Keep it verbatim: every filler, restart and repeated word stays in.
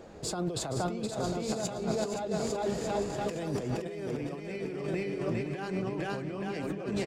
Santos Artigas, treinta y tres, Río Negro, Negro, Urano, Colonia y Flores.